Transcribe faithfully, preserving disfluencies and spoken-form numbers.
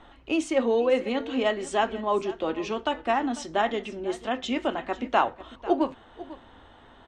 encerrou o evento realizado no Auditório J K, na cidade administrativa, na capital. O governo